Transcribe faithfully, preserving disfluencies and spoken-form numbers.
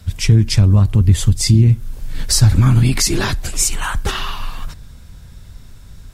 Cel ce-a luat-o de soție, sărmanul exilat. Exilat, da.